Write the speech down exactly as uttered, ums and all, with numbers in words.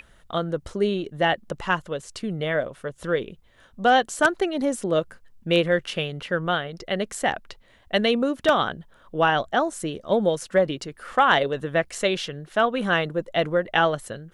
on the plea that the path was too narrow for three. But something in his look made her change her mind and accept, and they moved on, while Elsie, almost ready to cry with vexation, fell behind with Edward Allison,